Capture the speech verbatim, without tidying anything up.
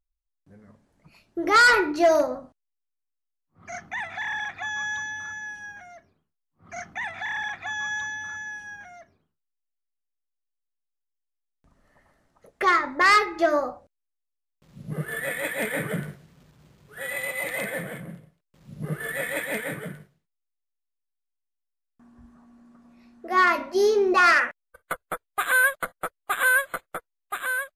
Gaggio. Caballo. Gallina.